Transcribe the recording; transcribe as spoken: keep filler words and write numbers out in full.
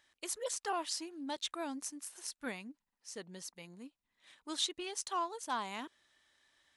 "Is Miss Darcy much grown since the spring?" said Miss Bingley. "Will she be as tall as I am?"